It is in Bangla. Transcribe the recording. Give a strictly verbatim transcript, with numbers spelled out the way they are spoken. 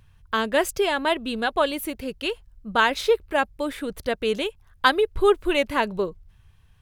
আগস্টে আমার বীমা পলিসি থেকে বার্ষিক প্রাপ্য সুদটা পেলে আমি ফুরফুরে থাকবো।